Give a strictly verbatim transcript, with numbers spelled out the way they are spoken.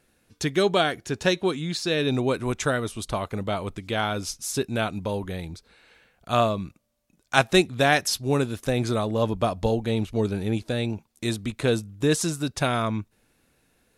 to go back, to take what you said into what, what Travis was talking about with the guys sitting out in bowl games. Um, I think that's one of the things that I love about bowl games more than anything, is because this is the time